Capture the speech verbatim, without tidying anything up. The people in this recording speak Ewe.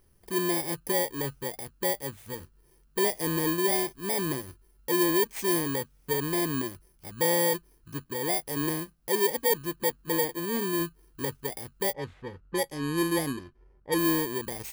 kuna eke le ƒe akpe eve kple enelia meme eye wotsɔe le ƒe meme abe dukplɔla ene eye eƒe dukpekple ŋunu le ƒe akpe eve kple enyilia me eye woɖe